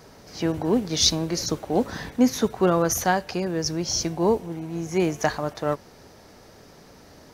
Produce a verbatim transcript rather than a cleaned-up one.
igihugu gishinzwe isuku n'isukura wasake ubuyobozi bw'ikigo buri bizeza abatura